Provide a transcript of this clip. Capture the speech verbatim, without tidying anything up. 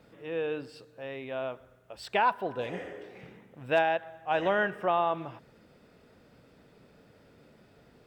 is a, uh, a scaffolding that I learned from